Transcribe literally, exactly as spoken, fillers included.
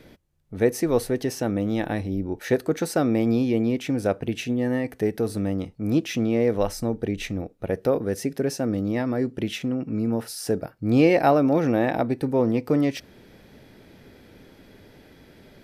Veci vo svete sa menia a hýbu. Všetko, čo sa mení, je niečím zapričinené k tejto zmene. Nič nie je vlastnou príčinou. Preto veci, ktoré sa menia, majú príčinu mimo seba. Nie je ale možné, aby tu bol nekonečný